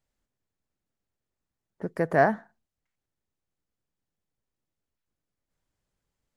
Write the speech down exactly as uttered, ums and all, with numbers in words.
Tocca a te.